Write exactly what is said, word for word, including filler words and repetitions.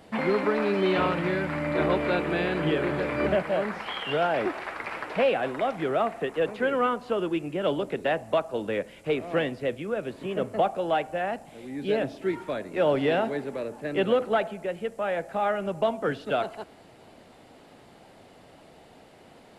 You're bringing me out here to help that man? Yeah. Right. Hey, I love your outfit. Uh, turn around so that we can get a look at that buckle there. Hey, oh. friends, have you ever seen a buckle like that? Yeah, we use yeah. that in street fighting. Oh, yeah? It weighs about a ten. It looked like you got hit by a car and the bumper stuck.